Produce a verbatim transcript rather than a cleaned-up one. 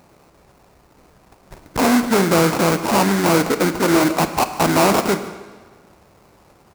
Quarantine days are a common way to implement a, a, a master